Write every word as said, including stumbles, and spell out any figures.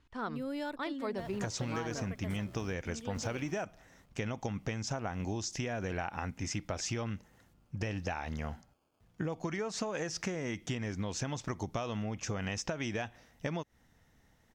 Es un leve sentimiento de responsabilidad que no compensa la angustia de la anticipación del daño. Lo curioso es que quienes nos hemos preocupado mucho en esta vida hemos